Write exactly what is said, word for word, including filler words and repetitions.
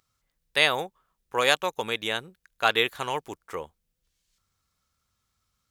তেওঁ প্ৰয়াত কমেডিয়ান কাদেৰ খানৰ পুত্ৰ।